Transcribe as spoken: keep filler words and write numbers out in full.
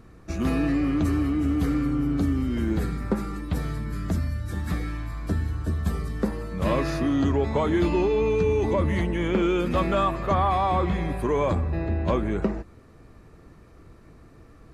На широкой луговине, на мягкой траве